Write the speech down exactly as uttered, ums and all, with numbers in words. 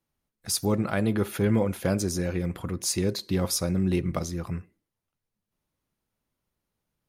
Es wurden einige Filme und Fernsehserien produziert, die auf seinem Leben basieren.